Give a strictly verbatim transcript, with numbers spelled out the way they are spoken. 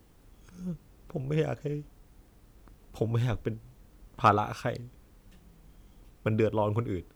ผมไม่อยากให้ผมไม่อยากเป็นภาระใครมันเดือดร้อนคนอื่น